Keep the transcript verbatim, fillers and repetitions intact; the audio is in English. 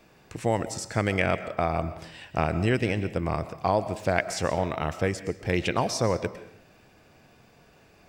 performance is coming up um, uh, near the end of the month. All the facts are on our Facebook page and also at the